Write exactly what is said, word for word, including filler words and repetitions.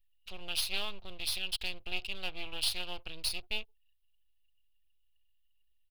formació en condicions que impliquin la violació del principi